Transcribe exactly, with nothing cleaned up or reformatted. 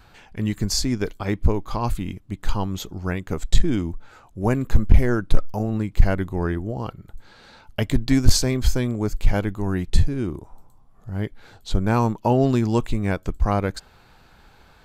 And you can see that I P O Coffee becomes rank of two when compared to only category one. I could do the same thing with category two, right? So now I'm only looking at the products